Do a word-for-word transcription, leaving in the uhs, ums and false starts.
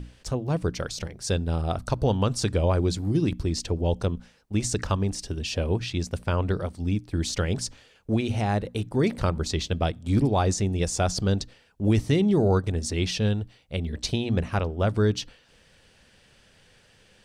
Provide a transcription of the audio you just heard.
to leverage our strengths. And uh, a couple of months ago, I was really pleased to welcome Lisa Cummings to the show. She is the founder of Lead Through Strengths. We had a great conversation about utilizing the assessment within your organization and your team and how to leverage